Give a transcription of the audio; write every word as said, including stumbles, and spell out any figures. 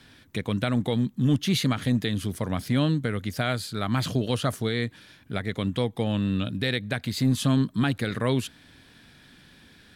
que contaron con muchísima gente en su formación, pero quizás la más jugosa fue la que contó con Derek Ducky Simpson, Michael Rose